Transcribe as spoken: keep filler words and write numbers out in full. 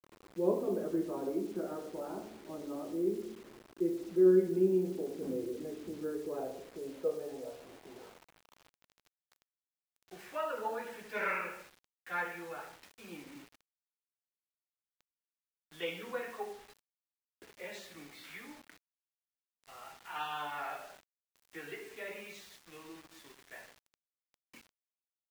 Welcome everybody to our class on Knotweed. It's very meaningful to me. It makes me very glad to see so many of you here. Hoe val mooi fitter karioa in. Leiuerko esrungsju a de litgaris flul sulfen.